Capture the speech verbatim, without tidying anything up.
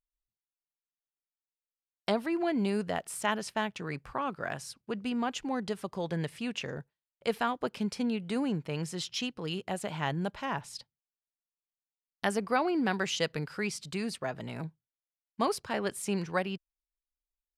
Everyone knew that satisfactory progress would be much more difficult in the future if Output continued doing things as cheaply as it had in the past. As a growing membership increased dues revenue, most pilots seemed ready